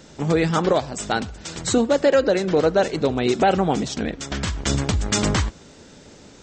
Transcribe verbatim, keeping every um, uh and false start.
های همراه هستند. صحبت را در این باره در ادامه برنامه میشنویم.